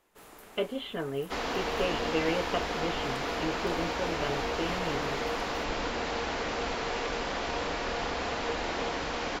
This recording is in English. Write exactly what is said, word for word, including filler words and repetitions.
Additionally, he staged various exhibitions, including for the Venice Biennale.